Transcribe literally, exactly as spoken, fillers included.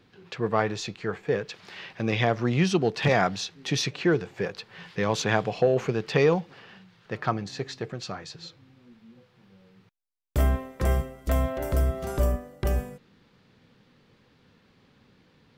to provide a secure fit, and they have reusable tabs to secure the fit. They also have a hole for the tail. They come in six different sizes.